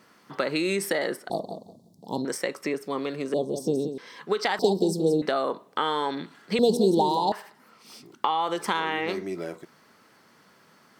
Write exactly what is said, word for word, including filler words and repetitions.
But he says, uh, I'm the sexiest woman he's ever seen, which I think is really dope. Um, he makes me laugh all the time. He make me laugh.